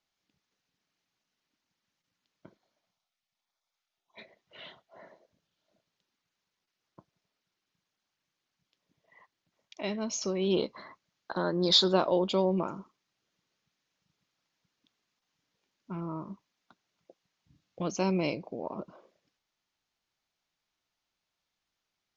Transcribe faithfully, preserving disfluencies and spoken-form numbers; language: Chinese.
哎，那所以，呃，你是在欧洲吗？嗯，我在美国。